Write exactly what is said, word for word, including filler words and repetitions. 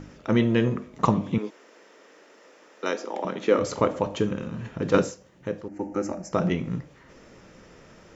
I mean then com like oh actually I was quite fortunate I just had to focus on studying